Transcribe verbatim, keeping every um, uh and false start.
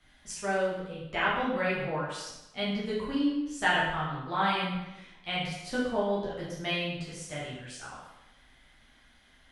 strode a dapple gray horse, and the queen sat upon a lion and took hold of its mane to steady herself.